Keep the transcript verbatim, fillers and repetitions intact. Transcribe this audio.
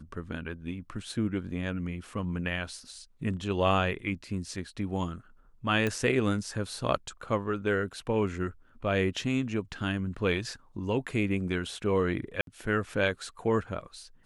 prevented the pursuit of the enemy from Manassas in July eighteen sixty-one. My assailants have sought to cover their exposure by a change of time and place, locating their story at Fairfax Courthouse.